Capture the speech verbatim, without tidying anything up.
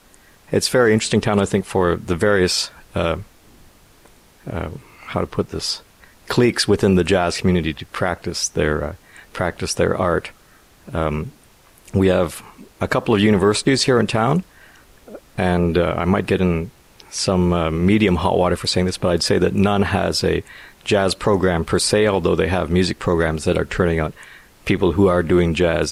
It's a very interesting town, I think, for the various, uh, uh, how to put this, cliques within the jazz community to practice their uh, practice their art. Um, we have a couple of universities here in town, and uh, I might get in some uh, medium hot water for saying this, but I'd say that none has a jazz program per se, although they have music programs that are turning out people who are doing jazz